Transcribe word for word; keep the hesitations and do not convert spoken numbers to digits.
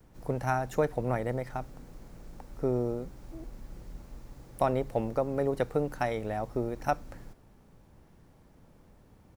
คุณท้าช่วยผมหน่อยได้ไหมครับคือตอนนี้ผมก็ไม่รู้จะพึ่งใครอีกแล้วคือถ้า